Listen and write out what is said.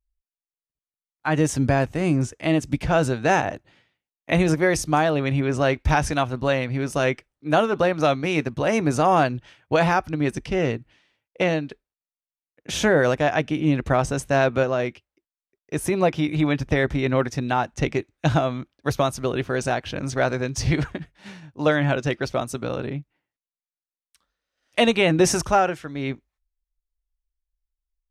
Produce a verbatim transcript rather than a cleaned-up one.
I did some bad things, and it's because of that. And he was like very smiley when he was like passing off the blame. He was like, none of the blame is on me. The blame is on what happened to me as a kid. And sure, like I, I get you need to process that, but like it seemed like he, he went to therapy in order to not take it um, responsibility for his actions rather than to learn how to take responsibility. And again, this is clouded for me